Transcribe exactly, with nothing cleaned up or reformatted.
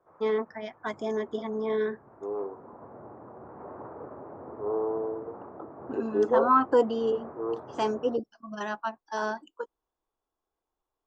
Ya, kayak latihan-latihannya. Hmm. Oh, Mhm, gitu. sama waktu di Mhm. S M P juga beberapa, eee, ikut